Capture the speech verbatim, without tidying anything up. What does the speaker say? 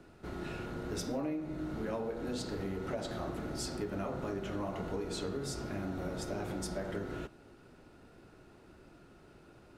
This morning, we all witnessed a press conference given out by the Toronto Police Service and uh, Staff Inspector